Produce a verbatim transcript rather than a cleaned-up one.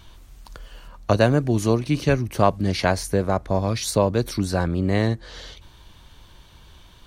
آدم بزرگی که رو تاب نشسته و پاهاش ثابت رو زمینه